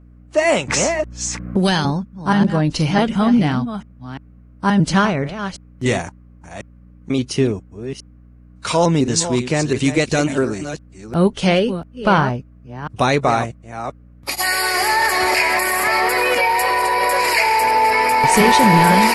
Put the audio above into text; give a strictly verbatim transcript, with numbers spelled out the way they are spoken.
Thanks. Well, I'm going to head home now. I'm tired. Yeah. Me too. Call me this weekend if you get done early. Okay, bye. Bye-bye. Station nine.